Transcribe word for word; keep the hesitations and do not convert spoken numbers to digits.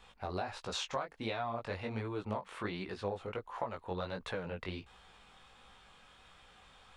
Alas, to strike the hour to him who is not free is also to chronicle an eternity.